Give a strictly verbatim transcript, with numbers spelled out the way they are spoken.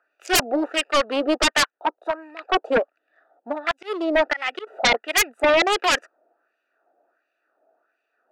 त्यो बुफेको विविधता अचम्मको थियो। म अझै लिनका लागि फर्केर जानै पर्छ।